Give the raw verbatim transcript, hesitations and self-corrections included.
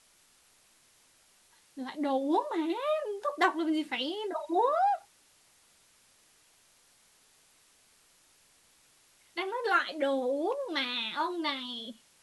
Lại đồ uống mà, thuốc độc làm gì phải đồ uống. Đang nói loại đồ uống mà, ông này.